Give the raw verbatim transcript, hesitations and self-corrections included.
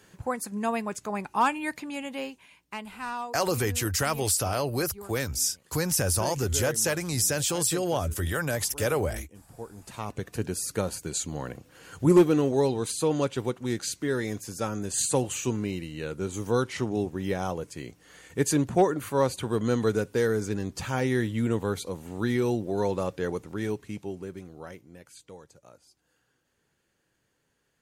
importance of knowing what's going on in your community and how elevate your travel style with Quince. Community. Quince has all the jet-setting essentials you'll want for your next getaway. Important topic to discuss this morning. We live in a world where so much of what we experience is on this social media, this virtual reality. It's important for us to remember that there is an entire universe of real world out there with real people living right next door to us.